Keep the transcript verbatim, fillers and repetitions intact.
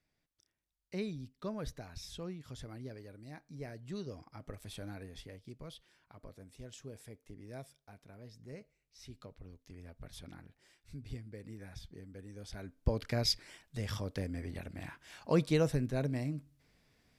Hey, ¿cómo estás? Soy José María Bellarmea y ayudo a profesionales y a equipos a potenciar su efectividad a través de psicoproductividad personal. Bienvenidas, bienvenidos al podcast de J M Bellarmea. Hoy quiero centrarme en